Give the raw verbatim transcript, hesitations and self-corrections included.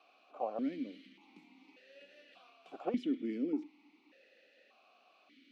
corner angle. The closer wheel is